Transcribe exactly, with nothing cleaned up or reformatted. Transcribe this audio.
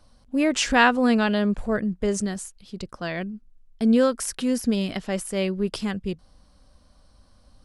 "We are traveling on an important business," he declared, "and you'll excuse me if I say we can't be